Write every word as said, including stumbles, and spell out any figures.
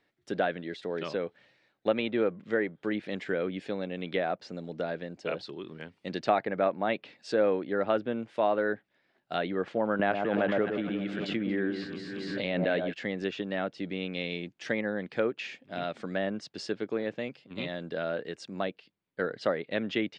to dive into your story. Oh. So let me do a very brief intro. You fill in any gaps, and then we'll dive into absolutely, man. into talking about Mike. So you're a husband, father. Uh, you were a former Nashville Metro P D for two years, and uh, you've transitioned now to being a trainer and coach uh, for men specifically, I think. Mm-hmm. And uh, it's Mike, or sorry, M J T